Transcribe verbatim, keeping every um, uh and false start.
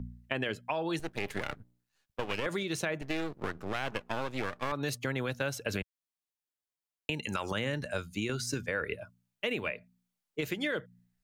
And there's always the Patreon. But whatever you decide to do, we're glad that all of you are on this journey with us as we in the land of Vio Severia. Anyway, if in your